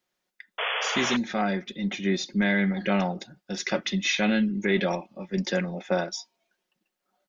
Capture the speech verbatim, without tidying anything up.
Season five introduced Mary McDonnell as Captain Shannon Radar of Internal Affairs.